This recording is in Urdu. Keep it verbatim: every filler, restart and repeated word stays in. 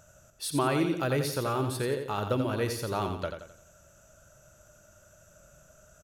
اسماعیل علیہ السلام سے آدم علیہ السلام تک